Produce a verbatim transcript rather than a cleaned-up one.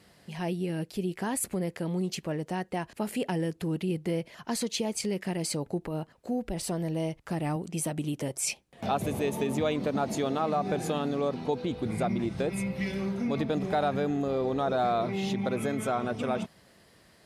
Mihai Chirica spune că municipalitatea va fi alături de asociațiile care se ocupă cu persoanele care au dizabilități. Astăzi este Ziua Internațională a Persoanelor Copii cu Dizabilități, motiv pentru care avem onoarea și prezența în același